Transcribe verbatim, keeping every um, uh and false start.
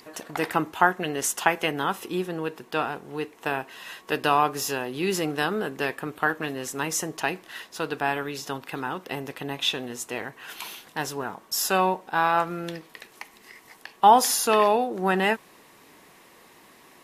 The compartment is tight enough, even with the do with the, the dogs uh, using them. The compartment is nice and tight, so the batteries don't come out, and the connection is there as well. So um, also, whenever